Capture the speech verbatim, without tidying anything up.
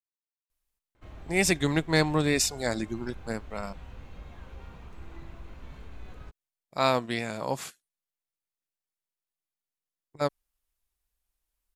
Neyse gümrük memuru diye isim geldi. Gümrük memuru abi. Abi ya of.